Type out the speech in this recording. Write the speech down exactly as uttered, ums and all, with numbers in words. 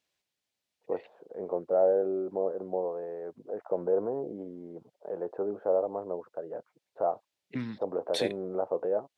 Pues encontrar el, mo- el modo de esconderme y el hecho de usar armas me gustaría. O sea, por Mm, ejemplo, estás sí, en la azotea